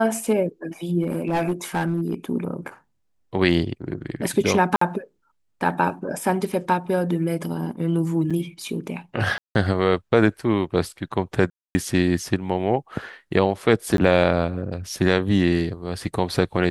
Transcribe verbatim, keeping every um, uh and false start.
c'est la vie, euh, la vie de famille et tout, donc. Oui, oui, oui, oui. Est-ce que tu Donc, n'as pas peur? T'as pas peur? Ça ne te fait pas peur de mettre un, un nouveau-né sur Terre? ouais, pas du tout, parce que comme tu as dit, c'est, c'est le moment. Et en fait, c'est la, c'est la vie et bah, c'est comme ça qu'on est